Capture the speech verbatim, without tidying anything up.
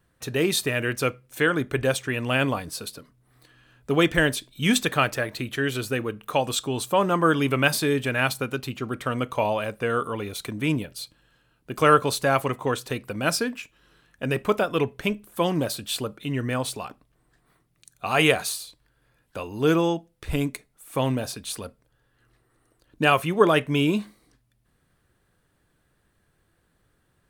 today's standards, a fairly pedestrian landline system. The way parents used to contact teachers is they would call the school's phone number, leave a message, and ask that the teacher return the call at their earliest convenience. The clerical staff would, of course, take the message, and they put that little pink phone message slip in your mail slot. Ah, yes, the little pink phone message slip. Now, if you were like me,